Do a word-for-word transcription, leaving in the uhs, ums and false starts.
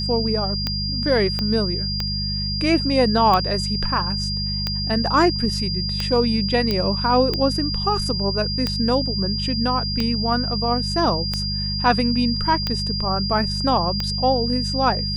for we are very familiar, gave me a nod as he passed, and I proceeded to show Eugenio how it was impossible that this nobleman should not be one of ourselves, having been practised upon by snobs all his life.